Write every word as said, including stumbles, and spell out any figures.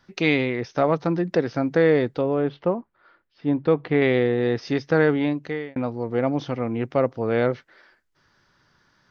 Que está bastante interesante todo esto. Siento que sí estaría bien que nos volviéramos a reunir para poder